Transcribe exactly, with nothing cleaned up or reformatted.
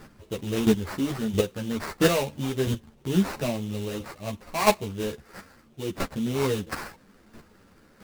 but late in the season, but then they still even bluestone the lakes on top of it, which to me is